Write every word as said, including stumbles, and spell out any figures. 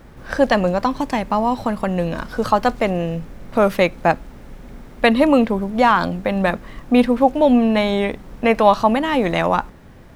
คือแต่มึงก็ต้องเข้าใจป่ะว่าคนคนนึงอ่ะคือเขาจะเป็น perfect แบบเป็นให้มึงทุกๆอย่างเป็นแบบมีทุกๆมุมในในตัวเขาไม่ได้อยู่แล้วอ่ะ